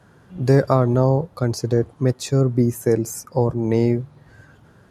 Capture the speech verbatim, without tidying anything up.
They are now considered mature B cells or naive.